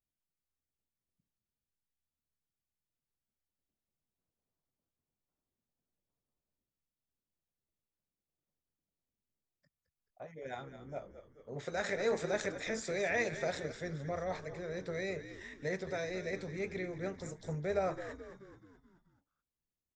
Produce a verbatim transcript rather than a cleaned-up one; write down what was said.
ايوه يا عم، لا. وفي الاخر ايه، وفي الاخر تحسه ايه، عيل في اخر الفيلم مره واحده كده لقيته ايه، لقيته بتاع ايه، لقيته بيجري وبينقذ القنبله.